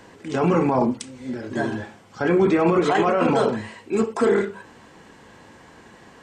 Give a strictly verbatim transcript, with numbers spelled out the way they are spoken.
Ямар мал? Да. Халимгуд ямар ямаран мал? Юкр